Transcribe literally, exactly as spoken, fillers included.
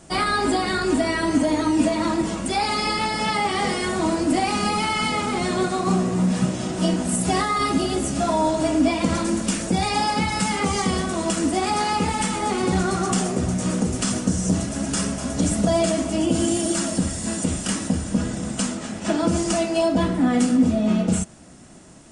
Down, down, down, down, down, down, down. If the sky is falling down, down, down. Just let it be. Come and bring your behind next.